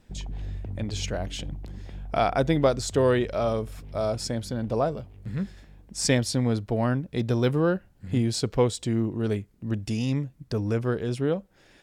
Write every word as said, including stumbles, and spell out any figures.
and distraction. Uh, I think about the story of uh, Samson and Delilah. Mm-hmm. Samson was born a deliverer. Mm-hmm. He was supposed to really redeem, deliver Israel.